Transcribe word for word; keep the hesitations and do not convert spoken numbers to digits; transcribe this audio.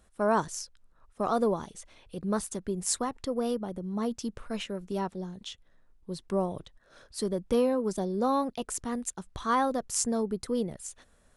For us, for otherwise it must have been swept away by the mighty pressure of the avalanche, was broad, so that there was a long expanse of piled-up snow between us,